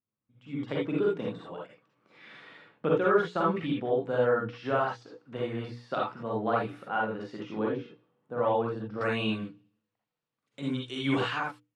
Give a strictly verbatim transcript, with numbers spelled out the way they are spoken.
you take the good things away. But there are some people that are just, they, they suck the life out of the situation. They're always a drain. And you, you have